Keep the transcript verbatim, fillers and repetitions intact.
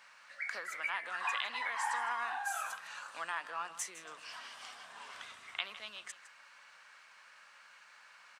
Because we're not going to any restaurants. We're not going to anything except